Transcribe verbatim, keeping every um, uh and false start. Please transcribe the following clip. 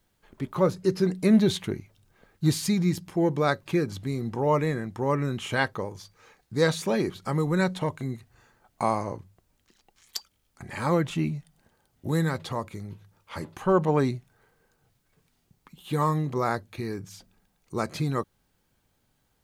because it's an industry. You see these poor black kids being brought in and brought in in shackles. They're slaves. I mean, we're not talking uh, analogy. We're not talking hyperbole. Young black kids, Latino